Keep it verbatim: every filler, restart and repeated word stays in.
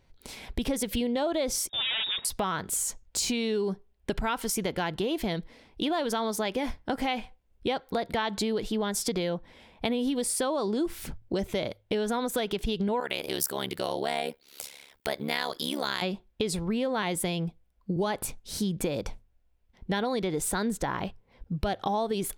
Because if you notice response to the prophecy that God gave him, Eli was almost like, eh, okay, yep, let God do what he wants to do. And he was so aloof with it. It was almost like if he ignored it, it was going to go away. But now Eli is realizing what he did. Not only did his sons die, but all these